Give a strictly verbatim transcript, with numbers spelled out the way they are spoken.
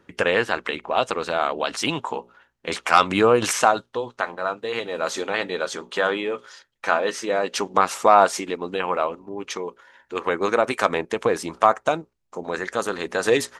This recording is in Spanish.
tres al Play cuatro, o sea, o al cinco. El cambio, el salto tan grande de generación a generación que ha habido, cada vez se ha hecho más fácil, hemos mejorado mucho. Los juegos gráficamente pues impactan, como es el caso del G T A seis,